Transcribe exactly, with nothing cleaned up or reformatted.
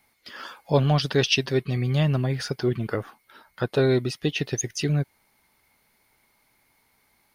Он может рассчитывать на меня и на моих сотрудников, которые обеспечат эффективную